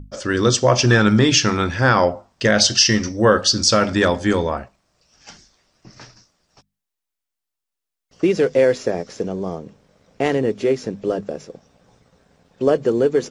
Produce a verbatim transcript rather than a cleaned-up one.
three, let's watch an animation on how gas exchange works inside of the alveoli. These are air sacs in a lung and an adjacent blood vessel. Blood delivers